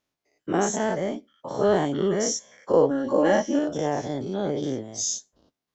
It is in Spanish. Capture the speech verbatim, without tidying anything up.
Más tarde, Juega en clubes como el Colegio de Argentinos de Quilmes.